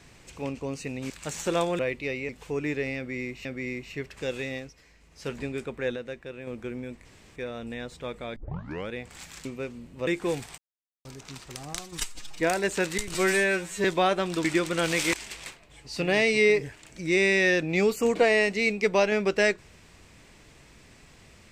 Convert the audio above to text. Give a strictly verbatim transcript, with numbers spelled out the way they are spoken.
कौन कौन सी नहीं। अस्सलाम वराइटी आई है, खोल ही रहे हैं अभी अभी शिफ्ट कर रहे हैं, सर्दियों के कपड़े अलग कर रहे हैं और गर्मियों का नया स्टॉक आ रहे हैं। वालेकुम सलाम, क्या हाल है सर जी? बड़े से बाद हम दो वीडियो बनाने के सुना है, ये ये न्यू सूट आए हैं जी, इनके बारे में बताएं।